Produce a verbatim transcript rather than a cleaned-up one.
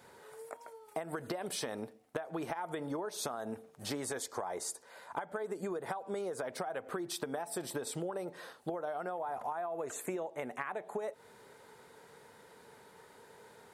and redemption that we have in your Son, Jesus Christ. I pray that you would help me as I try to preach the message this morning. Lord, I know I, I always feel inadequate.